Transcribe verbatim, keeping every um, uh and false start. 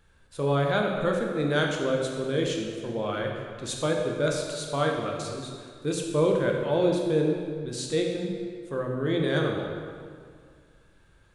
So I had a perfectly natural explanation for why, despite the best spy glasses, this boat had always been mistaken for a marine animal.